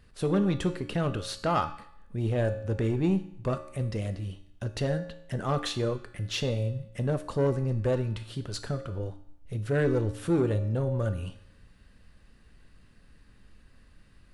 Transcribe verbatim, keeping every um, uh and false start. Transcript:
So when we took account of stock, we had the baby, Buck and Dandy, a tent, an ox yoke and chain, enough clothing and bedding to keep us comfortable, a very little food and no money.